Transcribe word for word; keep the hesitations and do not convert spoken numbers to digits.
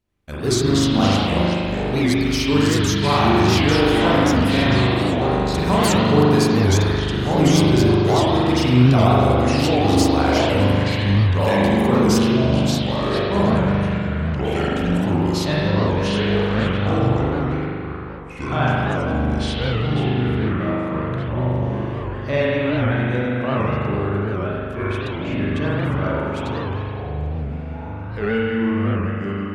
And this was SpongeBob. Please be sure to subscribe and share with friends and family. To help support this ministry, please visit walk with the king dot org forward slash donation. Thank you for listening. And you are ready to get the First Peter chapter five verse ten.